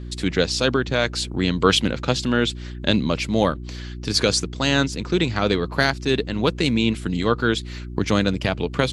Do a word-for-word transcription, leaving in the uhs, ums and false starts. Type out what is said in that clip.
to address cyber attacks, reimbursement of customers, and much more. To discuss the plans, including how they were crafted and what they mean for New Yorkers, we're joined on the Capitol Press